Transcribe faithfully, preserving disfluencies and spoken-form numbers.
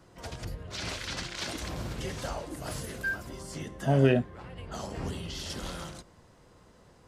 Que tal fazer uma visita Vamos ver. ao enxame?